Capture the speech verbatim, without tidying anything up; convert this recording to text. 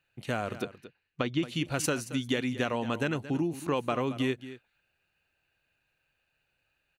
کرد و یکی پس از دیگری در آمدن حروف را برای